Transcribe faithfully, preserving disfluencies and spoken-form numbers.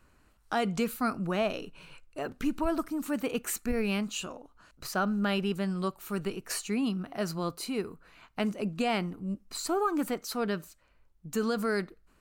a different way. People are looking for the experiential. Some might even look for the extreme as well too. And again, so long as it's sort of delivered